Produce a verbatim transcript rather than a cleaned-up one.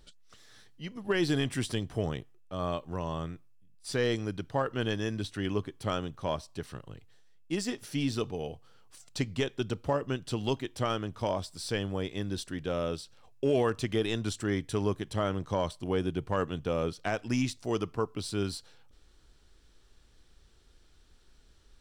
You raise an interesting point, uh, Ron, saying the department and industry look at time and cost differently. Is it feasible to get the department to look at time and cost the same way industry does, or to get industry to look at time and cost the way the department does, at least for the purposes